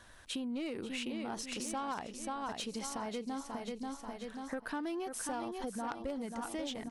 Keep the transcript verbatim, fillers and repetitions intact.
She knew she, she knew must she decide, must decide, but she decided nothing. Her coming itself had not been a decision.